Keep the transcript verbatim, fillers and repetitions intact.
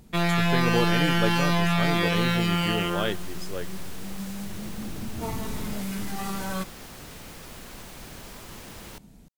That's the thing about any, like, not just hunting, but anything you do in life, it's like,